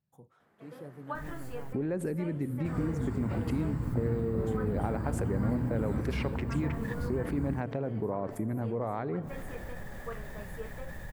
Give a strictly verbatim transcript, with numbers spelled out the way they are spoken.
واللزقه دي بتديك نسبه نيكوتين آه على حسب، يعني انت لو بتشرب كتير هي في منها ثلاث جرعات، في منها جرعه عاليه